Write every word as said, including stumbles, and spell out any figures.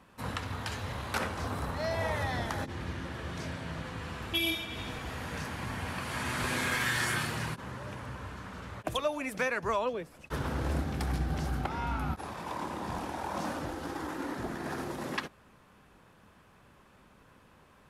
Following is better, bro, always.